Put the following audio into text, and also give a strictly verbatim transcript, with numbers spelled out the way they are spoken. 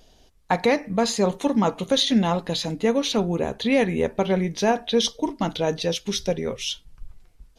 Aquest va ser el format professional que Santiago Segura triaria per realitzar tres curtmetratges posteriors.